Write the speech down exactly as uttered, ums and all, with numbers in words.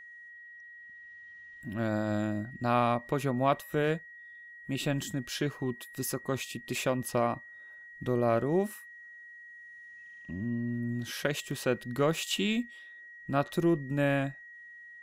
Na poziom łatwy miesięczny przychód w wysokości tysiąca dolarów, sześćset gości, na trudny